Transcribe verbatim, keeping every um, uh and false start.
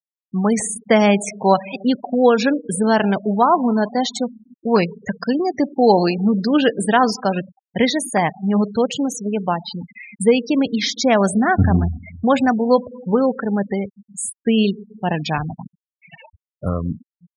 мистецько, і кожен зверне увагу на те, що ой, такий нетиповий, ну дуже, зразу скажуть, режисер, в нього точно своє бачення, за якими іще ознаками можна було б виокремити стиль Параджанова.